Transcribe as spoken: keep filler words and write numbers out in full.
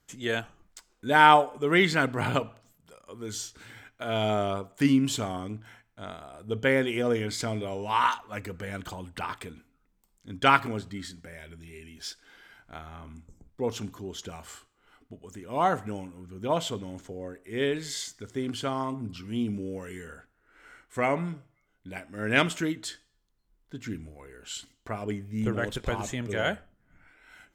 Yeah. Now, the reason I brought up this uh, theme song, uh, the band Alien sounded a lot like a band called Dokken. And Dokken was a decent band in the eighties. Um, wrote some cool stuff. But what they are known, what they're also known for is the theme song Dream Warrior from Nightmare on Elm Street, The Dream Warriors. Probably the Directed most popular. Directed by the same guy?